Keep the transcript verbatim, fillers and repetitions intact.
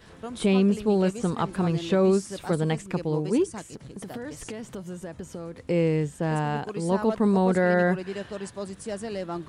James will list some upcoming shows for the next couple of weeks. The first guest of this episode is uh, local promoter